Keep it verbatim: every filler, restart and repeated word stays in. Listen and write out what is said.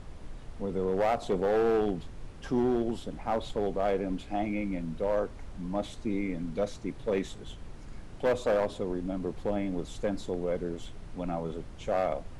where there were lots of old tools and household items hanging in dark, musty, and dusty places. Plus, I also remember playing with stencil letters when I was a child.